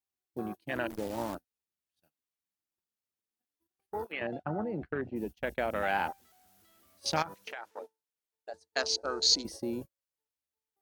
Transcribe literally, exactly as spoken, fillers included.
when you cannot go on. Before we end, I want to encourage you to check out our app, Sock Chaplain. That's S O C C